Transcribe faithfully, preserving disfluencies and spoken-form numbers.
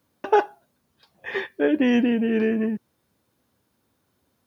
เฮ้ยดีดีดีดีดี